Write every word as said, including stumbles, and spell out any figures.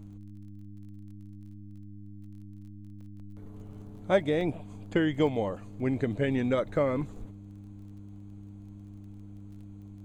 Hi gang, Terry Gilmore, wind companion dot com.